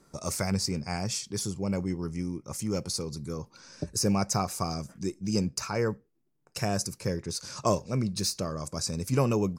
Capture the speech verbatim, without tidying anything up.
of Fantasy and Ash. This was one that we reviewed a few episodes ago. It's in my top five. The, the entire cast of characters. Oh, let me just start off by saying, if you don't know what